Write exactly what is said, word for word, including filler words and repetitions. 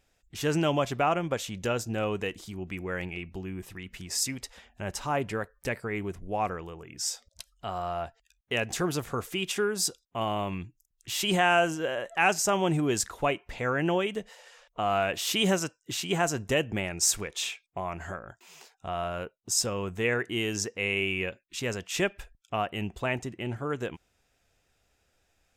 She doesn't know much about him, but she does know that he will be wearing a blue three-piece suit and a tie de- decorated with water lilies. Uh, in terms of her features, um, she has, uh, as someone who is quite paranoid, uh, she has a she has a dead man switch on her. Uh, so there is a she has a chip uh, implanted in her that